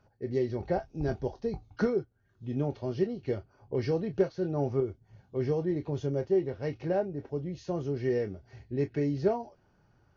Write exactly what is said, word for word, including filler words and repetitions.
eh bien, ils n'ont qu'à n'importer que du non transgénique. Aujourd'hui, personne n'en veut. Aujourd'hui, les consommateurs, ils réclament des produits sans O G M. Les paysans